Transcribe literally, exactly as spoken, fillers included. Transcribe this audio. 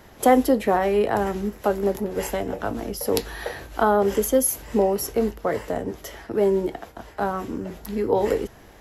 tend to dry um, pag naghugas tayo ng kamay. So, um, this is most important when um, you always